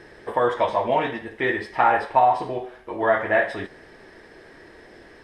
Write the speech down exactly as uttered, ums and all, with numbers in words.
first because I wanted it to fit as tight as possible, but where I could actually